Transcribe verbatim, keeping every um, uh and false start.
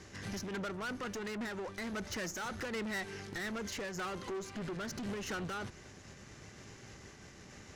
जिसमें number one पर जो नेम है वो अहमद शहजाद का नेम है। अहमद शहजाद को उसकी डोमेस्टिक में शानदार